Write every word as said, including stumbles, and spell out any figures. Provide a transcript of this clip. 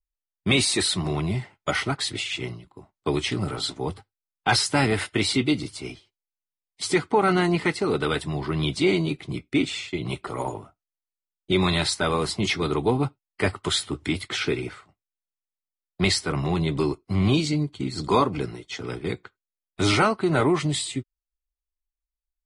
Миссис Муни пошла к священнику, получила развод, оставив при себе детей. С тех пор она не хотела давать мужу ни денег, ни пищи, ни крова. Ему не оставалось ничего другого, как поступить к шерифу. Мистер Муни был низенький, сгорбленный человек, с жалкой наружностью